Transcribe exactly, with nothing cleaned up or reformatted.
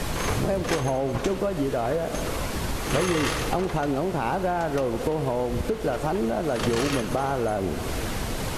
Mấy ông cô hồn chứ có gì đợi á. Bởi vì ông thần ông thả ra rồi cô hồn, tức là thánh đó là dụ mình ba lần.